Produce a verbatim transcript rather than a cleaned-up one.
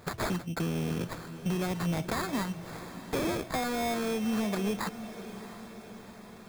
des, de l'ordinateur et euh, vous envoyez